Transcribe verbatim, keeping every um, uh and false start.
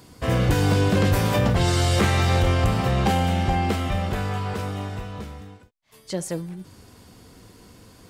Just a